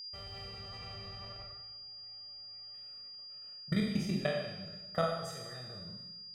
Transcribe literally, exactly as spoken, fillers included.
BBC London Kashi வழங்கும்